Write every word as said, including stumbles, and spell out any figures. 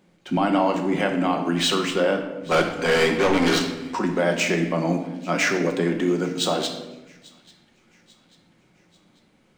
To my knowledge, we have not researched that, but the building is in pretty bad shape. I'm not sure what they would do with it besides